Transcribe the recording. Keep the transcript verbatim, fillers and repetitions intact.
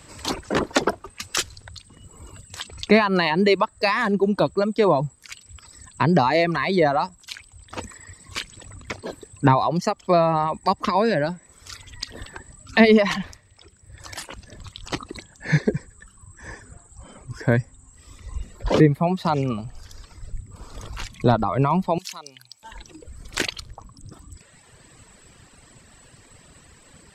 Cái anh này ảnh đi bắt cá anh cũng cực lắm chứ bộ. Ảnh đợi em nãy giờ đó. Đầu ổng sắp uh, bốc khói rồi đó. Ây da. Ok. Team phóng xanh là đội nón phóng xanh.